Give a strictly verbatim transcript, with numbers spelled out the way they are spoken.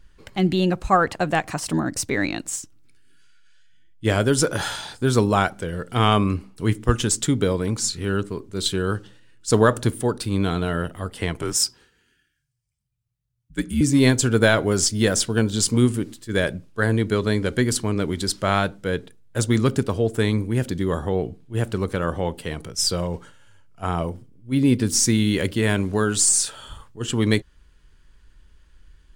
and being a part of that customer experience? Yeah, there's a, there's a lot there. Um, we've purchased two buildings here th- this year, so we're up to fourteen on our, our campus. The easy answer to that was yes, we're going to just move it to that brand new building, the biggest one that we just bought. But as we looked at the whole thing, we have to do our whole, we have to look at our whole campus. So uh, we need to see again, where's where should we make